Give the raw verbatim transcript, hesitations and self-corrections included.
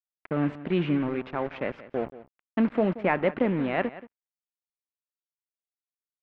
în sprijinul lui Ceaușescu. În funcția de premier,